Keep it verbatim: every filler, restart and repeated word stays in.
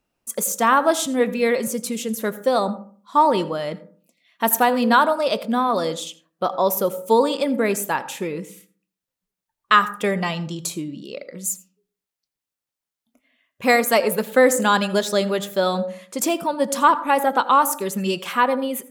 established and revered institutions for film, Hollywood, has finally not only acknowledged, but also fully embraced that truth after ninety-two years. Parasite is the first non-English language film to take home the top prize at the Oscars in the Academy's